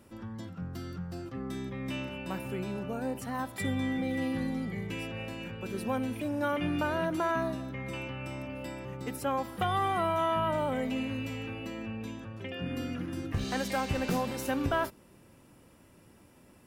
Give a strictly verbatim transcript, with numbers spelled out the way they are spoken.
My free words have two meanings, but there's one thing on my mind. It's all for you. And it's dark in a cold December.